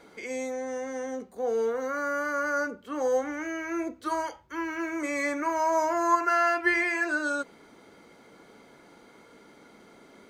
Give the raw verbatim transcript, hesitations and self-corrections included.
إن كنتم تؤمنون